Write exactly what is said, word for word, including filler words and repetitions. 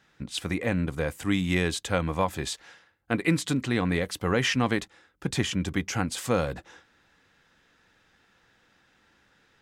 for the end of their three years' term of office, and instantly on the expiration of it petitioned to be transferred.